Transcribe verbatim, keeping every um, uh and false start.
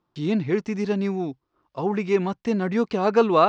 ಏನ್ ಹೇಳ್ತಿದೀರ ನೀವು? ಅವ್ಳಿಗೆ ಮತ್ತೆ ನಡ್ಯೋಕೆ ಆಗಲ್ವಾ?